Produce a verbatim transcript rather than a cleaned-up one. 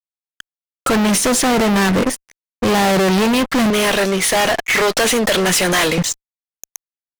Con estas aeronaves, la aerolínea planea realizar rutas internacionales.